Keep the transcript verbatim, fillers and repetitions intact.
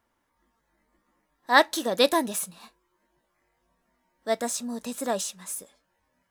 アッキが出たんですね。私もお手伝いします。